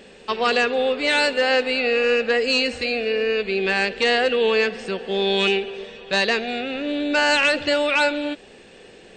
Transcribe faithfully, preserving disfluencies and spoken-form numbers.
ظلموا بعذاب بئيس بما كانوا يفسقون فلما عتوا عما